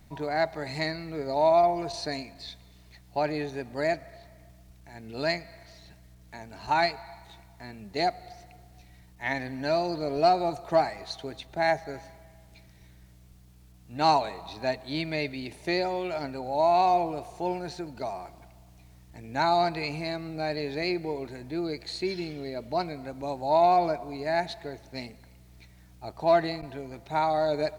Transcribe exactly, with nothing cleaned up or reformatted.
to apprehend with all the saints what is the breadth and length and height and depth, and to know the love of Christ, which passeth knowledge, that ye may be filled unto all the fullness of God. And now unto him that is able to do exceedingly abundant above all that we ask or think, according to the power that